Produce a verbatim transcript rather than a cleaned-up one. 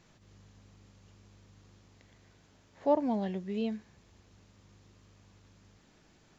формула любви